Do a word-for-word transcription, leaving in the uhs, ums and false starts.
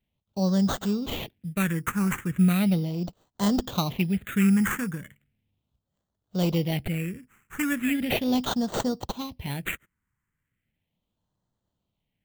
orange juice, buttered toast with marmalade, and coffee with cream and sugar. Later that day, he reviewed a selection of silk top hats